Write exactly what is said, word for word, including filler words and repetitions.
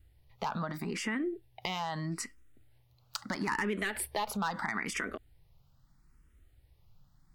that motivation. And, but yeah, I mean, that's, that's my primary struggle.